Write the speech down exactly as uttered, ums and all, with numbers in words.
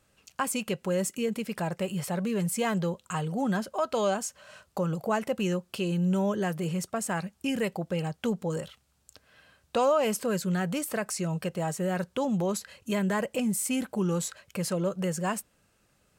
Así que puedes identificarte y estar vivenciando algunas o todas, con lo cual te pido que no las dejes pasar y recupera tu poder. Todo esto es una distracción que te hace dar tumbos y andar en círculos que solo desgastan